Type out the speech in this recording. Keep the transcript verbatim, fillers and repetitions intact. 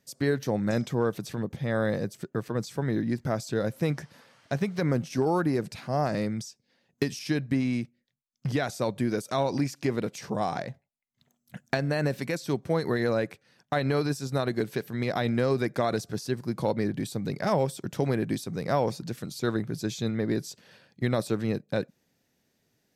spiritual mentor, if it's from a parent, it's or from it's from your youth pastor, I think I think the majority of times it should be, yes, I'll do this. I'll at least give it a try. And then if it gets to a point where you're like, I know this is not a good fit for me. I know that God has specifically called me to do something else or told me to do something else, a different serving position. Maybe it's you're not serving it at